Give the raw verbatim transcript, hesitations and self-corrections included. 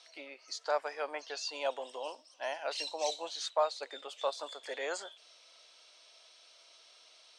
que estava realmente assim em abandono, né? Assim como alguns espaços aqui do Hospital Santa Teresa.